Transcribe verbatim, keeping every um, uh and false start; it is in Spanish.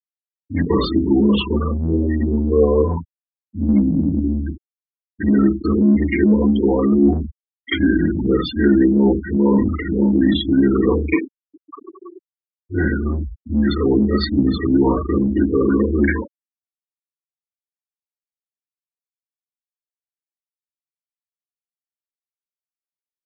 y pasé por una zona muy inundada y, y me terminé quemando algo que me hacía que no, que no, que no me hiciera. Eh, y esa vuelta sí me salió bastante caro la pena.